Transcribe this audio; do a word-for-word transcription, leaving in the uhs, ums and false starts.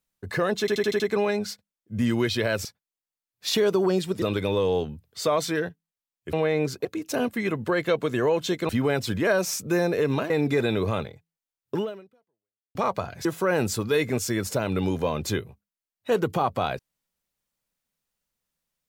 Current chick- chick- chicken wings? Do you wish you had share the wings with something a little saucier? If wings, it'd be time for you to break up with your old chicken. If you answered yes, then it might get a new honey. Lemon pepper. Popeyes, your friends, so they can see it's time to move on too. Head to Popeyes.